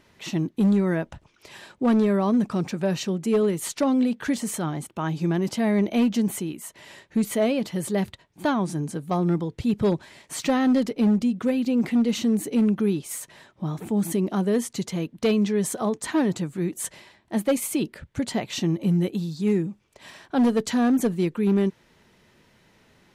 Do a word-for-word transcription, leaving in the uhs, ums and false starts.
in Europe. One year on, the controversial deal is strongly criticised by humanitarian agencies, who say it has left thousands of vulnerable people stranded in degrading conditions in Greece, while forcing others to take dangerous alternative routes as they seek protection in the E U. Under the terms of the agreement,